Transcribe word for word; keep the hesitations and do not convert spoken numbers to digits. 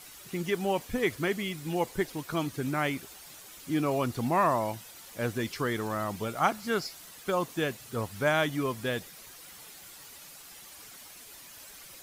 can get more picks. Maybe more picks will come tonight, you know, and tomorrow as they trade around. But I just felt that the value of that